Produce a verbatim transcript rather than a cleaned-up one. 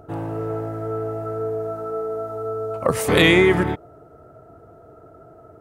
Our favorite